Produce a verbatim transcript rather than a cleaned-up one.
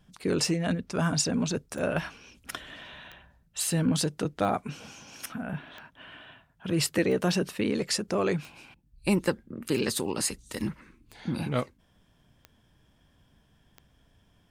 kyllä siinä nyt vähän semmoiset, äh, semmoiset tota, äh, ristiriitaiset fiilikset oli. Entä Ville sulla sitten myöhemmin? No,